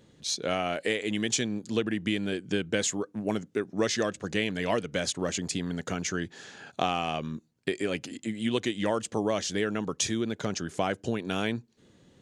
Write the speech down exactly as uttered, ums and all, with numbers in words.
Uh, and you mentioned Liberty being the, the best, one of the rush yards per game. They are the best rushing team in the country. Um, it, like you look at yards per rush, they are number two in the country, five point nine.